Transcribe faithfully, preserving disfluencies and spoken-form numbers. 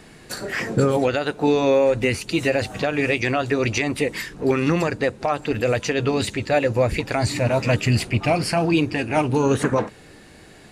Odată cu deschiderea Spitalului Regional de Urgențe, un număr de paturi de la cele două spitale va fi transferat la acel spital sau integral se va